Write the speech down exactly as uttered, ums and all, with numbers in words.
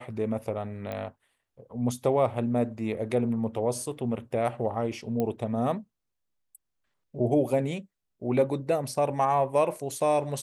واحدة مثلا مستواها المادي أقل من المتوسط ومرتاح وعايش أموره تمام وهو غني، ولقدام صار معاه ظرف وصار